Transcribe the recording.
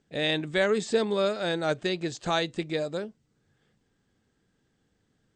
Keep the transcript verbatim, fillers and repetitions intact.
And very similar, and I think it's tied together.